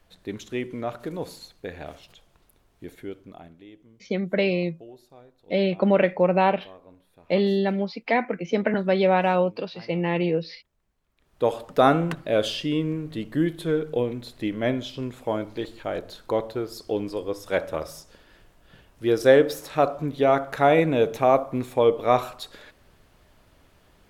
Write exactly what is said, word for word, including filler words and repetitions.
dem Streben nach Genuss beherrscht. Wir führten ein Leben voller Siempre Bosheit und eh, como recordar waren el- la verhasst. música porque siempre nos va a llevar a otros escenarios. Doch dann erschien die Güte und die Menschenfreundlichkeit Gottes, unseres Retters. Wir selbst hatten ja keine Taten vollbracht,